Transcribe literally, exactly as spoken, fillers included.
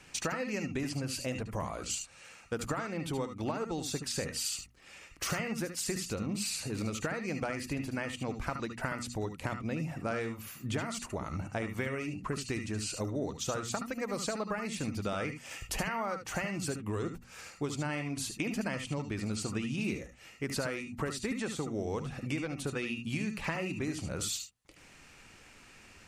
Australian business enterprise that's grown into a global success. Transit Systems is an Australian-based international public transport company. They've just won a very prestigious award, so something of a celebration today. Tower Transit Group was named International Business of the Year. It's a prestigious award given to the U K business